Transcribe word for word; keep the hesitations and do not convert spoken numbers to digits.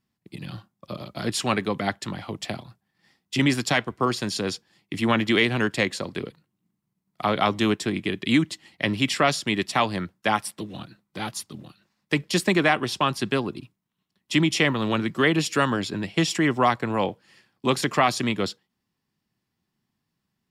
You know, uh, I just want to go back to my hotel. Jimmy's the type of person that says, if you want to do eight hundred takes, I'll do it. I'll, I'll do it till you get it. You t- and he trusts me to tell him, that's the one. That's the one. Think, just think of that responsibility. Jimmy Chamberlin, one of the greatest drummers in the history of rock and roll, looks across at me and goes,